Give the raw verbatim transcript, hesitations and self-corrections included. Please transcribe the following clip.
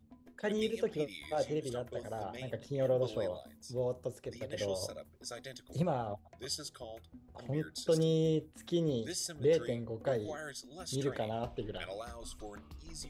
仮にいるときはテレビだったから、なんか金曜ロードショーをぼーっとつけてたけど、今、本当に月に れいてんごかい見るかなってぐらい。